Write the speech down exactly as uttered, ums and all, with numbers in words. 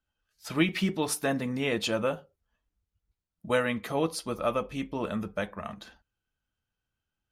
Three people standing near each other, wearing coats with other people in the background.